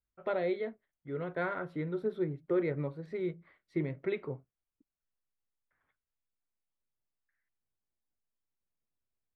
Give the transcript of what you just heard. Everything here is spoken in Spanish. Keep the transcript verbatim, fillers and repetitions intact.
para ella y uno acá haciéndose sus historias. No sé si, si me explico.